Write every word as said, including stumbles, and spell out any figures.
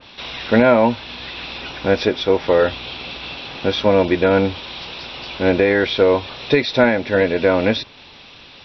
For now, that's it so far. This one will be done in a day or so. It takes time turning it down. This